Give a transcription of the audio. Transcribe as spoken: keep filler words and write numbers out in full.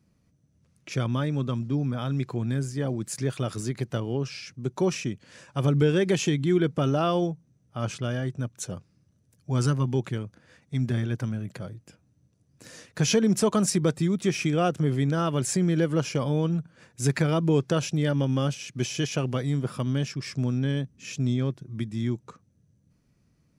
כשהמים עוד עמדו מעל מיקרונזיה, הוא הצליח להחזיק את הראש בקושי, אבל ברגע שהגיעו לפלאו, האשליה התנפצה. הוא עזב הבוקר עם דיילת אמריקאית. קשה למצוא כאן סיבתיות ישירה, את מבינה, אבל שימי לב לשעון, זה קרה באותה שנייה ממש, ב-שש ארבעים וחמש ושמונה שניות בדיוק.